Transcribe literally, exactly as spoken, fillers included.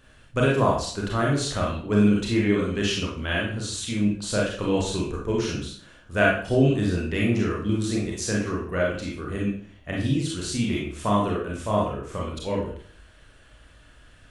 But at last the time has come when the material ambition of man has assumed such colossal proportions that home is in danger of losing its center of gravity for him, and he is receding farther and farther from its orbit.